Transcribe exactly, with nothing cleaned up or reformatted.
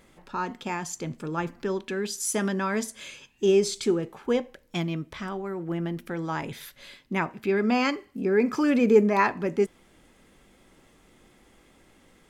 podcast and for Life Builders seminars is to equip and empower women for life. Now, if you're a man, you're included in that, but this